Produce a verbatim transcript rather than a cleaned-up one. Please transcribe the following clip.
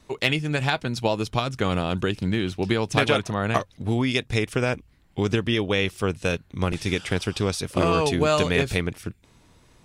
anything that happens while this pod's going on, breaking news, we'll be able to talk now, John, about it tomorrow night. Are, will we get paid for that? Would there be a way for that money to get transferred to us if we oh, were to well, demand if, payment for...